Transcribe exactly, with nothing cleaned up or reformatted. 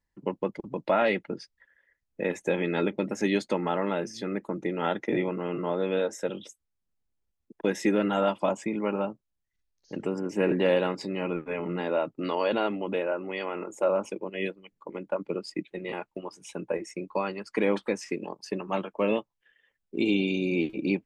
por, por tu papá y pues este, a final de cuentas ellos tomaron la decisión de continuar, que digo, no, no debe de ser pues sido nada fácil, ¿verdad? Entonces él ya era un señor de una edad, no era mu- de edad muy avanzada, según ellos me comentan, pero sí tenía como sesenta y cinco años, creo que si no, si no mal recuerdo. Y, y